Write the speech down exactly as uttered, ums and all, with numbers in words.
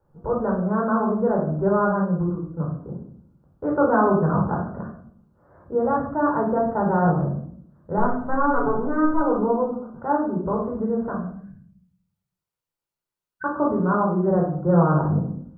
podľa mňa malo vyzerať vzdelávanie budúcnosti? Je to záľudná otázka. Je ľahká aj ťažká zároveň. Ľahká, lebo z nejakého dôvodu každý pocit, že sa ako by malo vyzerať vzdelávanie.